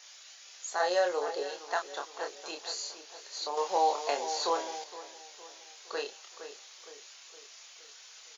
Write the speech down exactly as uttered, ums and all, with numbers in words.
Sayur lodeh, dark chocolate dips, Soho and Sun Kueh.